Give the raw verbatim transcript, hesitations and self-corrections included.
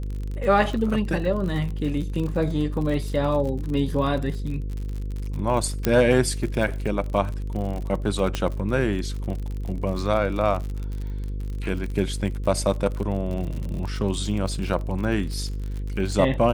Eu acho do Brincalhão, né? Que ele tem que fazer comercial meio zoado, assim. Nossa, até esse que tem aquela parte com, com episódio japonês, com, com o Banzai lá, que, ele, que eles têm que passar até por um, um showzinho assim japonês, que eles, é. apanham,